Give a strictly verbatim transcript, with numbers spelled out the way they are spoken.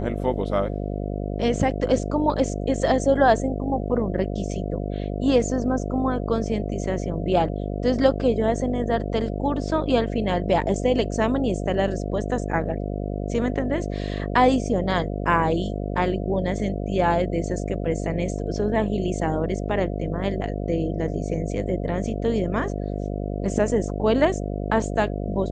el foco, ¿sabes? Exacto, es como, es, es, eso lo hacen como por un requisito y eso es más como de concientización vial. Entonces lo que ellos hacen es darte el curso y al final, vea, este es el examen y estas las respuestas, hágalo. ¿Sí me entendés? Adicional, hay algunas entidades de esas que prestan estos, esos agilizadores para el tema de, la, de las licencias de tránsito y demás. Estas escuelas, hasta vos